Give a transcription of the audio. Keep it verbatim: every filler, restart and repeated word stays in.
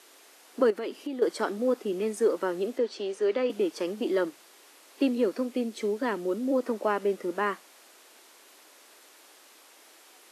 Bởi vậy khi lựa chọn mua thì nên dựa vào những tiêu chí dưới đây để tránh bị lầm. Tìm hiểu thông tin chú gà muốn mua thông qua bên thứ ba.